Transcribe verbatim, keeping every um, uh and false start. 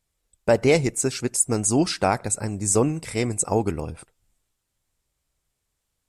Bei der Hitze schwitzt man so stark, dass einem die Sonnencreme ins Auge läuft.